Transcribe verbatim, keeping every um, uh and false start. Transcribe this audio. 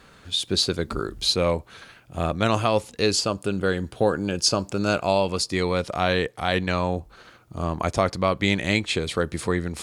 specific groups. So uh, mental health is something very important. It's something that all of us deal with. I, I know um, I talked about being anxious right before even